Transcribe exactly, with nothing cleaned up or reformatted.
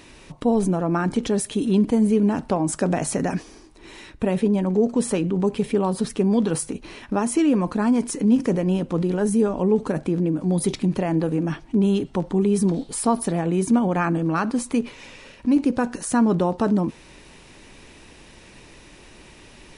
Pozno-romantičarski intenzivna tonska beseda. Prefinjenog ukusa i duboke filozofske mudrosti, Vasilij Mokranjac nikada nije podilazio lukrativnim muzičkim trendovima, ni populizmu socrealizma u ranoj mladosti, niti pak samodopadnom